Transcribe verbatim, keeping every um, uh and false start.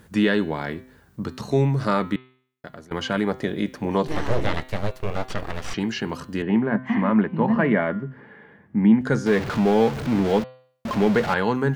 די איי וואי בתחום הביולוגיה. אז למשל אם את תראי תמונות תראי תמונות של אנשים שמחדירים לעצמם לתוך היד מין כזה כמו תנועות כמו באיירון מן